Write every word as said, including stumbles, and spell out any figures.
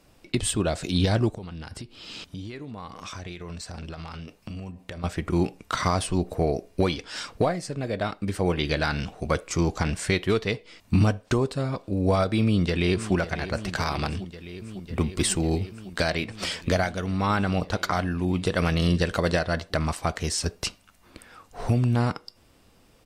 ibsuudhaaf yaaluu komannaati. Yeruma hariiroon isaan lamaan muddama fiduu kaasuu koo wayya. Waa'ee sirna gadaa bifa waliigalaan hubachuu kan feetu yoo ta'e maddoota waabii miinjalee fuula kanarratti kaa'aman dubbisuu gaariidha. Garaagarummaa namoota qaalluu jedhamanii jalqaba jaarraa digdammaffaa keessatti humna